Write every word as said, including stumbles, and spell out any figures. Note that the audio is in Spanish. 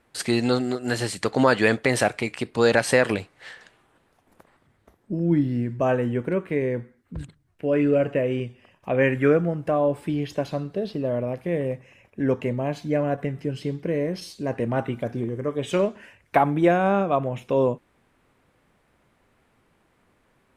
Es que no, no- necesito como ayuda en pensar qué, qué poder hacerle. Uy, vale, yo creo que puedo ayudarte ahí. A ver, yo he montado fiestas antes y la verdad que lo que más llama la atención siempre es la temática, tío. Yo creo que eso cambia, vamos, todo.